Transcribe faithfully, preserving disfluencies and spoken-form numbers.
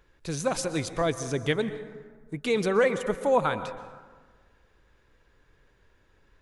'Tis thus that these prizes are given. The game's arranged beforehand.